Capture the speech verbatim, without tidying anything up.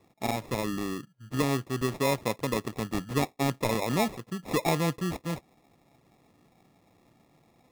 Enfin, le dimanche de ça, ça prend dans quelqu'un de bien intérieur. Non, c'est plus que avant tout,